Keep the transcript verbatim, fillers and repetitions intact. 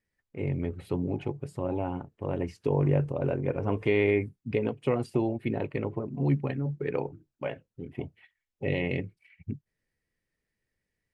Eh, me gustó mucho pues toda la, toda la historia, todas las guerras, aunque Game of Thrones tuvo un final que no fue muy bueno, pero bueno, en fin. Eh,